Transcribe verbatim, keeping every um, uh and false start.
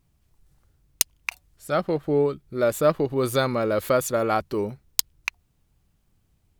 Seƒoƒo le seƒoƒoze me le fesre la to.